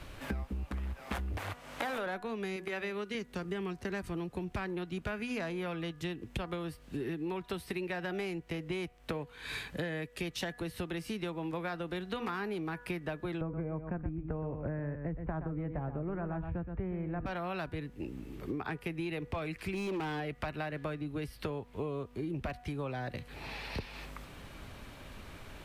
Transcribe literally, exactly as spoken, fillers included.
E allora, come vi avevo detto, abbiamo al telefono un compagno di Pavia. Io ho legge, proprio eh, molto stringatamente detto eh, che c'è questo presidio convocato per domani, ma che da quello che ho capito eh, è stato vietato. Allora lascio a te la parola per anche dire un po' il clima e parlare poi di questo eh, in particolare.